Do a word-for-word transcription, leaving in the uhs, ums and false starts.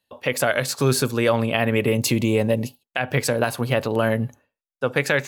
Pixar exclusively only animated in two D, and then at Pixar, that's when he had to learn. So Pixar